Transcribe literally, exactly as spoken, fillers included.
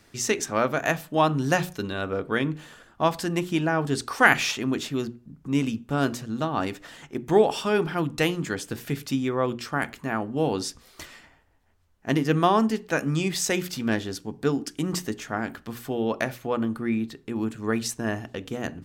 six, however, F one left the Nürburgring after Niki Lauda's crash, in which he was nearly burnt alive. It brought home how dangerous the fifty-year-old track now was, and it demanded that new safety measures were built into the track before F one agreed it would race there again.